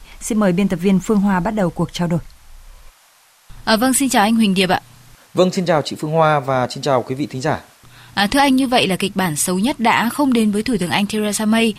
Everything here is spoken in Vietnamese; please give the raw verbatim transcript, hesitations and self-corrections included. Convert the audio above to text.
Xin mời biên tập viên Phương Hoa bắt đầu cuộc trao đổi. À, vâng, xin chào anh Huỳnh Điệp ạ. Vâng, xin chào chị Phương Hoa và xin chào quý vị thính giả. À, thưa anh, như vậy là kịch bản xấu nhất đã không đến với Thủ tướng Anh Theresa May